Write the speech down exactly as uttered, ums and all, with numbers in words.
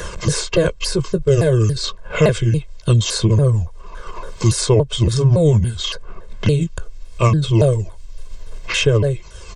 The steps of the bearers, heavy and slow. The sobs of the mourners, deep and low. Shelley.